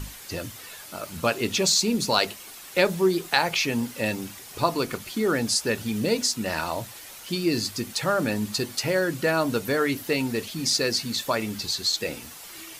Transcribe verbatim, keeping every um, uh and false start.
him. Uh, but it just seems like every action and public appearance that he makes now, he is determined to tear down the very thing that he says he's fighting to sustain.